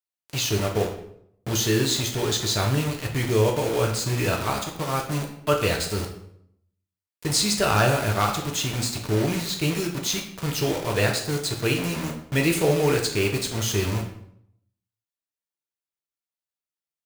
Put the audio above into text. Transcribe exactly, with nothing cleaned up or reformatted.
i Sønderborg. Museets historiske samling er bygget op over en tidligere radioforretning og et værksted. Den sidste ejer af radiobutikken Stigoli skænkede butik, kontor og værksted til foreningen med det formål at skabe et museum.